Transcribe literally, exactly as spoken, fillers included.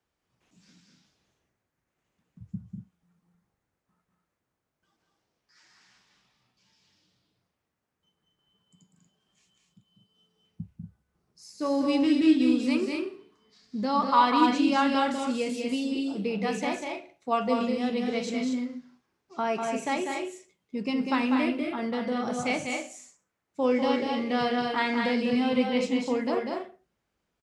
So we will be using the regr.csv dataset for the linear regression uh, exercise. You can find it under the assess folder in the, and the linear regression folder.